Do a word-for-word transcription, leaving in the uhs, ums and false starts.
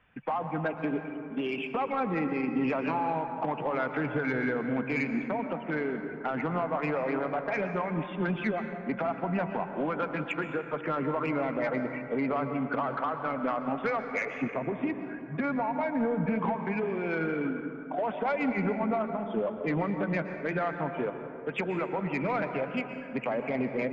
Il parle de mettre des, je sais pas moi, des, des, des agents contrôlent un peu le, le montée et les distances parce qu'un jour on va arriver, arriver un matin là-dedans, bien sûr, hein, mais pas la première fois. On va attendre un petit peu parce qu'un jour arrive, arrive à une grave dans l'ascenseur, c'est pas possible. Deux mamans, deux grands vélos euh, cross-line, ils vont dans l'ascenseur. Et moi, je me bien, dans l'ascenseur. Quand tu roules la pomme, je dis non, elle est classique, mais pas avec un